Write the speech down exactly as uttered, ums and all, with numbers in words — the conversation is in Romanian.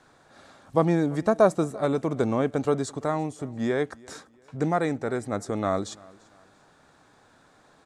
V-am invitat astăzi alături de noi pentru a discuta un subiect de mare interes național.